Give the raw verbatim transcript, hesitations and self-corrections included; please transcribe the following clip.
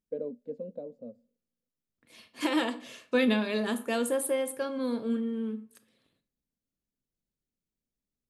Pero, ¿qué son causas? Bueno, las causas es como un,